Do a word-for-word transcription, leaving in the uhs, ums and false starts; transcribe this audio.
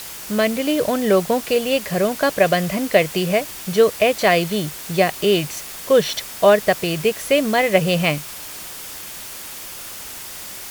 मंडली उन लोगों के लिए घरों का प्रबंधन करती है जो एच आई वी या एड्स, कुष्ठ और तपेदिक से मर रहे हैं।